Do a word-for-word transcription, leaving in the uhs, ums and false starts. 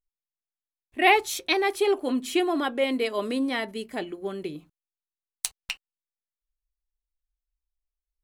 Rech en achiel kuom chiemo ma bende omi nyadhi Kaluondi.